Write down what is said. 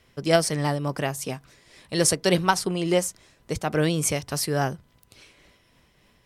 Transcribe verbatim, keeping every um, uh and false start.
pisoteados en la democracia, en los sectores más humildes de esta provincia, de esta ciudad.